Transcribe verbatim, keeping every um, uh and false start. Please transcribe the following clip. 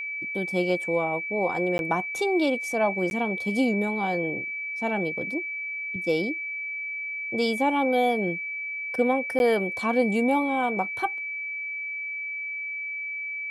또 되게 좋아하고 아니면 마틴 게릭스라고 이 사람 되게 유명한 사람이거든. 디제이. 근데 이 사람은 그만큼 다른 유명한 막 팝